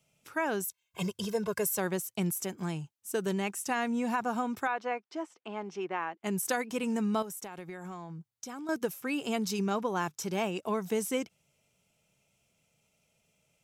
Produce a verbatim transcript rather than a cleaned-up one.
pros, and even book a service instantly. So the next time you have a home project, just Angie that and start getting the most out of your home. Download the free Angie mobile app today or visit